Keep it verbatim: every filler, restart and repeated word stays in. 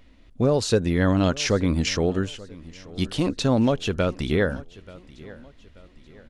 "Well," said the aeronaut, shrugging his shoulders, "you can't tell much about the air."